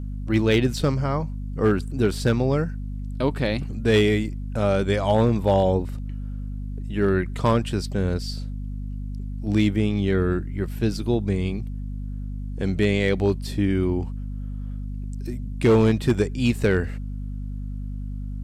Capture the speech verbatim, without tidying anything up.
related somehow, or they're similar. Okay. They uh, they all involve your consciousness leaving your your physical being and being able to go into the ether